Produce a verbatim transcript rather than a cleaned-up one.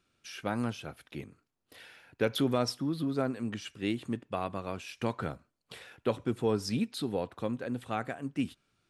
Schwangerschaft gehen. Dazu warst du, Susan, im Gespräch mit Barbara Stocker. Doch bevor sie zu Wort kommt, eine Frage an dich.